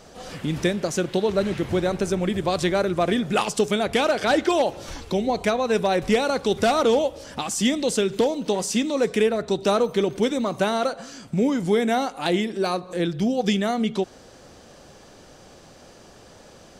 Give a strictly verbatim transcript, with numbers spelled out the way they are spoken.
Intenta hacer todo el daño que puede antes de morir y va a llegar el barril. Blast Off en la cara. Jaiko, cómo acaba de baitear a Kotaro, haciéndose el tonto, haciéndole creer a Kotaro que lo puede matar. Muy buena ahí la, el dúo dinámico.